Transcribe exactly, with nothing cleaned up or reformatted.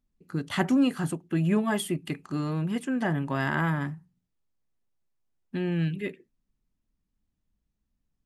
그 다둥이 가족도 이용할 수 있게끔 해준다는 거야. 음, 이게-